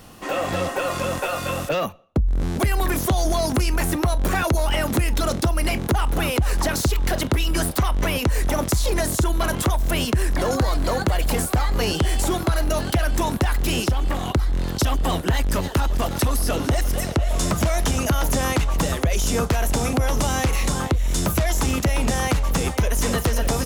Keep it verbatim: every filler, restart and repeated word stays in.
uh. We're moving forward, we maximum power and we're gonna dominate popping. 장식하지 big news topic 경험치는 수많은 trophy. No one, nobody can stop me. 수많은 어깨는 돈 닦기. Jump up, jump up like a pop-up toaster lift. Working off time, that ratio got us going worldwide. Thursday day night, they put us in the desert.